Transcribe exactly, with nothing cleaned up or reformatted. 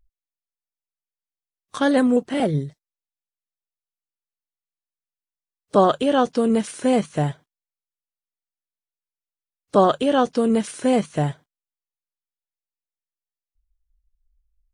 قلم بل. طائرة نفاثة. طائرة نفاثة.